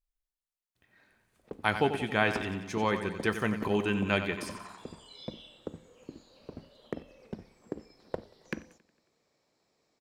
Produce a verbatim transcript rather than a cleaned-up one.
I hope you guys enjoy the different golden nuggets.